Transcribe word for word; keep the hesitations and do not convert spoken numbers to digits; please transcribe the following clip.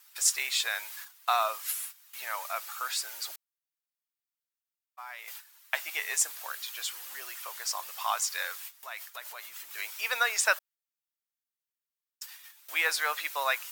manifestation of, you know, a person's. I I think it is important to just really focus on the positive, like like what you've been doing. Even though you said we as real people, like,